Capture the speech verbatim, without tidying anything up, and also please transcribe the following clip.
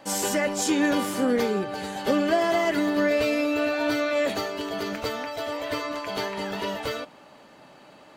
set you free, let it ring.